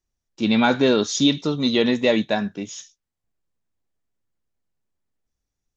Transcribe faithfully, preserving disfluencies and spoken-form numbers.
Tiene más de doscientos millones de habitantes.